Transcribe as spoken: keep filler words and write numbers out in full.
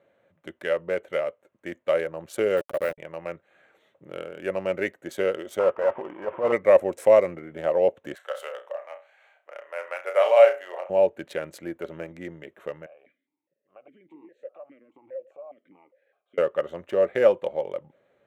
tycker jag bättre att titta genom sökaren, genom en, uh, genom en riktig sö- sökare. Jag, jag föredrar fortfarande de här optiska sökarna. Men, men, men det där live-view har nog alltid känts lite som en gimmick för mig. Men det finns vissa kameror som helt saknar sökare som kör helt och hållet